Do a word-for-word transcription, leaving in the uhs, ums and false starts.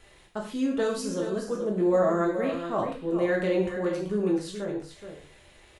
A few doses of liquid manure are a great help when they are getting towards blooming strength.